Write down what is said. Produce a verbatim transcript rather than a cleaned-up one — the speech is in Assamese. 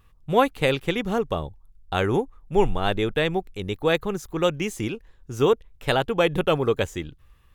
মই খেল খেলি ভাল পাওঁ আৰু মোৰ মা-দেউতাই মোক এনেকুৱা এখন স্কুলত দিছিল য'ত খেলাটো বাধ্যতামূলক আছিল